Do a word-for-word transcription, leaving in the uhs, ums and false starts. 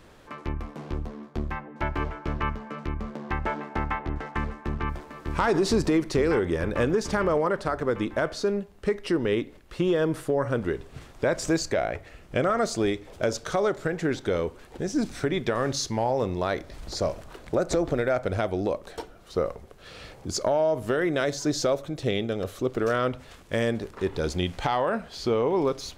Hi, this is Dave Taylor again, and this time I want to talk about the Epson PictureMate P M four hundred. That's this guy. And honestly, as color printers go, this is pretty darn small and light. So let's open it up and have a look. So it's all very nicely self-contained. I'm going to flip it around, and it does need power. So let's